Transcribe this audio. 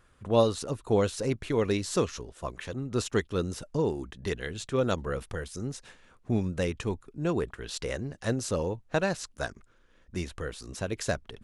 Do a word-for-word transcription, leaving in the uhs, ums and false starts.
It was, of course, a purely social function. The Stricklands owed dinners to a number of persons whom they took no interest in, and so had asked them. These persons had accepted.